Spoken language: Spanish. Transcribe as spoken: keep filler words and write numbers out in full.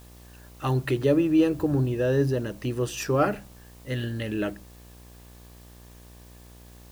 Aunque ya vivían comunidades de nativos shuar en el actual Pakistán.